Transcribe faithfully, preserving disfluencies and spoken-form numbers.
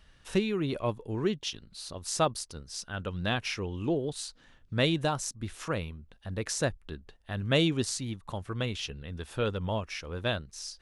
Theory of origins, of substance, and of natural laws may thus be framed and accepted, and may receive confirmation in the further march of events.